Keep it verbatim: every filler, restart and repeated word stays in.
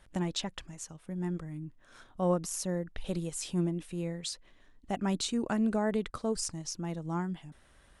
Then I checked myself, remembering, oh, absurd, piteous human fears, that my too unguarded closeness might alarm him.